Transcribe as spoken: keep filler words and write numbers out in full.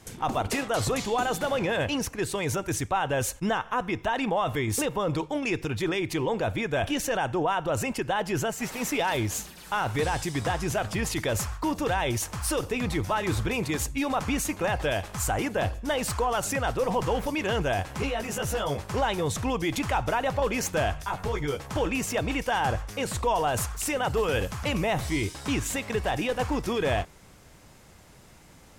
A partir das oito horas da manhã, inscrições antecipadas na Habitat Imóveis, levando um litro de leite longa-vida que será doado às entidades assistenciais. Haverá atividades artísticas, culturais, sorteio de vários brindes e uma bicicleta. Saída na Escola Senador Rodolfo Miranda. Realização Lions Clube de Cabralha Paulista. Apoio Polícia Militar, Escolas Senador, E M E F e Secretaria da Cultura.